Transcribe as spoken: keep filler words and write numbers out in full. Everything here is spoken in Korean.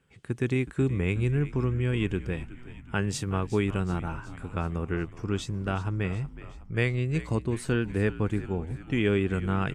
그들이 그 맹인을 부르며 이르되 안심하고 일어나라 그가 너를 부르신다 하매 맹인이 겉옷을 내버리고 뛰어 일어나